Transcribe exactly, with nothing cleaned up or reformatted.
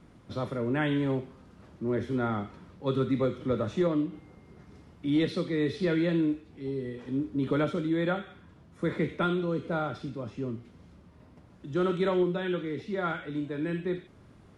Zafra un año, no es una otro tipo de explotación. Y eso que decía bien eh, Nicolás Olivera fue gestando esta situación. Yo no quiero abundar en lo que decía el intendente,